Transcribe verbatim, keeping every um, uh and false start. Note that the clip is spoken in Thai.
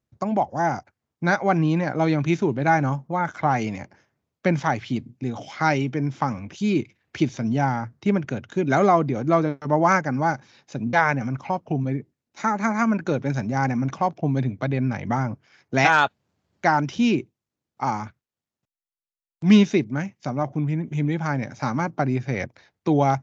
ต้องบอกว่า ณ วันนี้เนี่ย เรายังพิสูจน์ไม่ได้เนาะว่าใครเนี่ยเป็นฝ่ายผิด หรือใครเป็นฝั่งที่ผิดสัญญาที่มันเกิดขึ้น แล้วเรา เดี๋ยวเราจะมาว่ากันว่า สัญญาเนี่ยมันครอบคลุมไป ถ้า ถ้า ถ้ามันเกิดเป็นสัญญาเนี่ย มันครอบคลุมไปถึงประเด็นไหนบ้าง และ ครับ การที่ อ่า มีสิทธิ์ไหมสำหรับคุณพิม พิมพ์ริพายเนี่ย สามารถปฏิเสธตัว